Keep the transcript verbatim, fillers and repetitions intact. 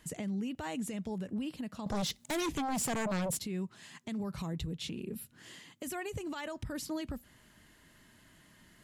and lead by example that we can accomplish anything we set our minds to and work hard to achieve. Is there anything vital personally, professionally,